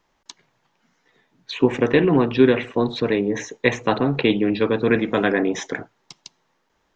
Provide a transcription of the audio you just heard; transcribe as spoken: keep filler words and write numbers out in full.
Suo fratello maggiore Alfonso Reyes è stato anch'egli un giocatore di pallacanestro.